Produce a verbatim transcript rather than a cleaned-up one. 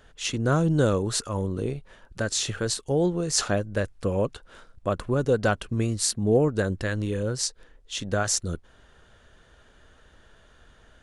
She now knows only that she has always had that thought, but whether that means more than ten years, she does not.